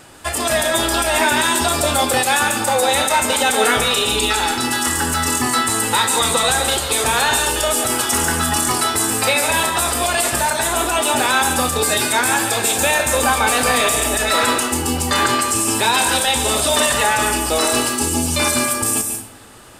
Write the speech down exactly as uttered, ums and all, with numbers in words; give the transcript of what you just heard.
Tus encantos y ver tus amaneceres, casi me consume el llanto.